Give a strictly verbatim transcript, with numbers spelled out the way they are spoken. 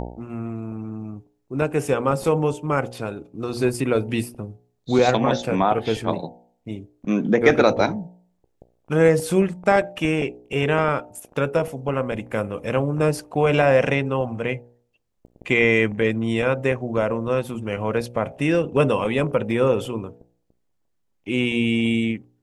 Mm, una que se llama Somos Marshall. No sé si lo has visto. We Are Somos Marshall, creo que es en Marshall. sí, Mm, ¿De qué creo que es trata? en- Resulta que era, se trata de fútbol americano. Era una escuela de renombre que venía de jugar uno de sus mejores partidos. Bueno, habían perdido dos uno. Y